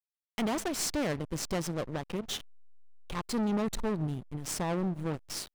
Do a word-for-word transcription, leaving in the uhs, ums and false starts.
And as I stared at this desolate wreckage, Captain Nemo told me in a solemn voice,